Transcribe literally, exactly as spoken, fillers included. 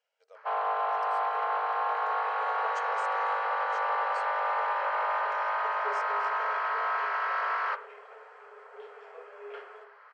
že tam